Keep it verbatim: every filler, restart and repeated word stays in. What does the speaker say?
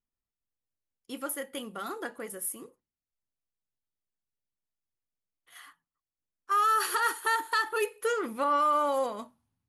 E você tem banda, coisa assim? Ah, muito bom!